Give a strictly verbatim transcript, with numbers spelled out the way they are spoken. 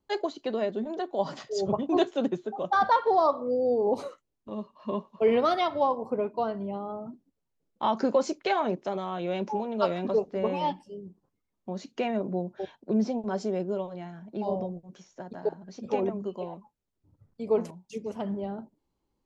떼고 싶기도 해. 좀 힘들 것 같아. 좀 막 힘들 수도 있을 것 같아. 싸다고 하고 어, 어. 얼마냐고 하고 그럴 거 아니야. 아, 그거 쉽게 하면 있잖아. 여행, 부모님과 아, 여행 갔을 그거, 그거 때, 해야지. 어, 쉽게 하면 뭐, 어, 음식 맛이 왜 그러냐. 이거 어, 너무 비싸다. 이거, 쉽게 이거 하면 얼마야? 그거, 이걸 돈 어, 주고 샀냐?